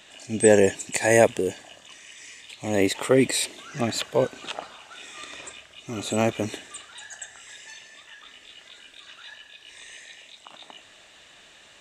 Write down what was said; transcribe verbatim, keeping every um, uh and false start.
and be able to kayak up the, one of these creeks. Nice spot. Nice and open.